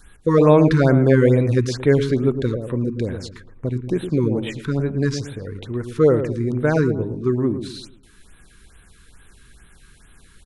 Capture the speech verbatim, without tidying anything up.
For a long time Marian had scarcely looked up from the desk, but at this moment she found it necessary to refer to the invaluable Larousse.